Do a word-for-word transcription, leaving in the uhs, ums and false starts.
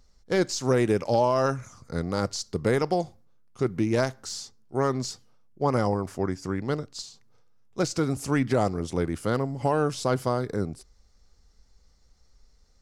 It's rated R, and that's debatable. Could be X. Runs one hour and forty-three minutes. Listed in three genres, Lady Phantom: horror, sci-fi, and